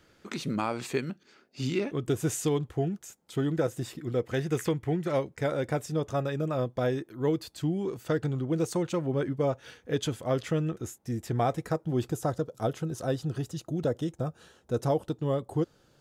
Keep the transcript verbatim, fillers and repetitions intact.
Wirklich ein Marvel-Film. Hier. Und das ist so ein Punkt, Entschuldigung, dass ich unterbreche, das ist so ein Punkt, kannst du dich noch dran erinnern, bei Road to Falcon and the Winter Soldier, wo wir über Age of Ultron die Thematik hatten, wo ich gesagt habe, Ultron ist eigentlich ein richtig guter Gegner, der taucht nur kurz